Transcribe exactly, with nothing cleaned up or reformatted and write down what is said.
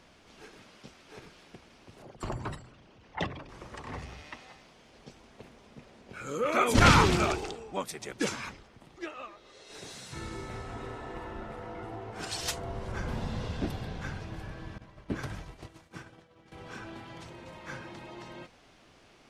What did you do?